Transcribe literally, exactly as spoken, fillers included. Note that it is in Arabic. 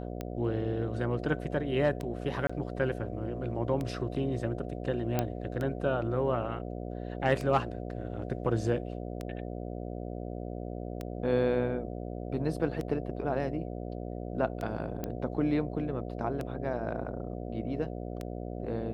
و- وزي ما قلت لك في ترقيات وفي حاجات مختلفة، م- الموضوع مش روتيني زي ما انت بتتكلم يعني، لكن انت اللي هو قاعد لوحدك هتكبر ازاي؟ آه، بالنسبة للحتة اللي انت بتقول عليها دي، لا، آه، انت كل يوم كل ما بتتعلم حاجة جديدة، آه،